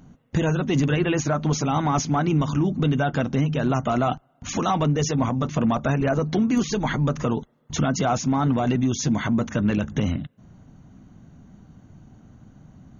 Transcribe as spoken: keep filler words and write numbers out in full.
फिर हजरत जिब्राईल अलैहिस्सलाम आसमानी मखलूक में निदा करते हैं कि अल्लाह ताला फलां बंदे से मोहब्बत फरमाता है, लिहाजा तुम भी उससे मोहब्बत करो। चुनांचे आसमान वाले भी उससे मोहब्बत करने लगते हैं।